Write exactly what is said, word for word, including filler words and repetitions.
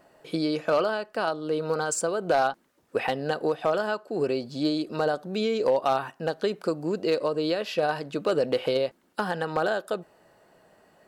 xiyay xoolaha ka hadlay munaasabada waxaana uu xoolaha ku wareejiyay malaqbiyay oo ah naqiibka guud ee odayaasha Jubbada Dhexe ahna malaqab